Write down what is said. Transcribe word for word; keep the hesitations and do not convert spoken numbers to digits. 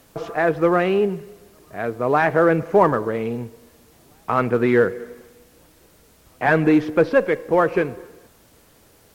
as the rain, as the latter and former rain, onto the earth. And the specific portion